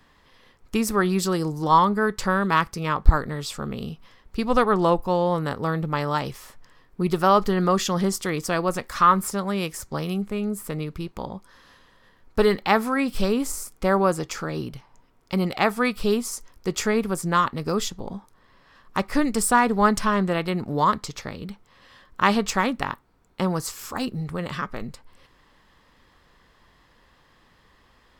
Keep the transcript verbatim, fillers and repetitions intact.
These were usually longer-term acting out partners for me, people that were local and that learned my life. We developed an emotional history, so I wasn't constantly explaining things to new people. But in every case, there was a trade. And in every case, the trade was not negotiable. I couldn't decide one time that I didn't want to trade. I had tried that and was frightened when it happened.